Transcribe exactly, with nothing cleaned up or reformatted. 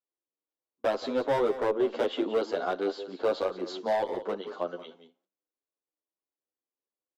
But Singapore will probably catch it worse than others because of its small open economy.